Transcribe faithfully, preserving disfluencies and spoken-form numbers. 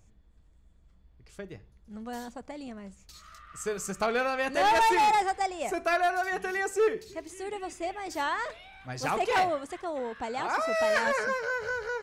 O que foi, Dê? Não vou olhar na sua telinha mais. Você tá olhando na minha telinha assim? Não olhando na telinha. Você tá olhando na minha telinha assim? Que absurdo é você, mas já... Mas já você o quê? Que é o, você que é o palhaço, ah, seu palhaço?